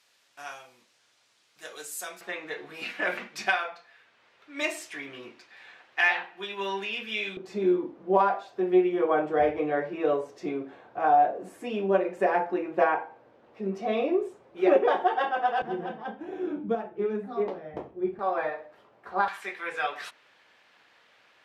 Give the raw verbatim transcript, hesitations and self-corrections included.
um, that was something that we have dubbed Mystery Meat. And yeah. we will leave you to watch the video on Dragging Our Heels to uh, see what exactly that contains. Yeah. But it was, we call it, it, we call it classic results.